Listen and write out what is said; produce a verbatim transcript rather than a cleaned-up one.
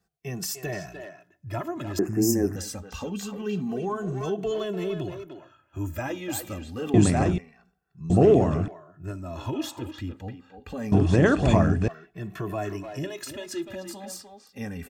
Instead, government is seen as the supposedly more noble enabler who values the little man more than the host of people playing their part in providing inexpensive pencils and a